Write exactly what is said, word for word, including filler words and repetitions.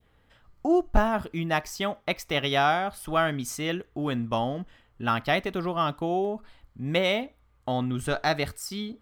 ou par une action extérieure, soit un missile ou une bombe. L'enquête est toujours en cours, mais on nous a averti